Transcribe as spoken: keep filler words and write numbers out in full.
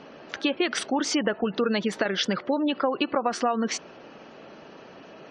Такія экскурсіі да культурна-гістарычных помнікаў і праваслаўных